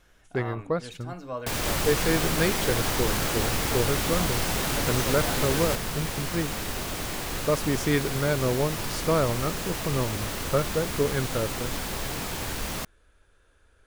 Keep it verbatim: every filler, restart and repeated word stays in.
thing um, in question. Tons of other they say that nature has fallen short or has blundered and has left her work incomplete. Thus we see that men are wont to style natural phenomena perfect or imperfect.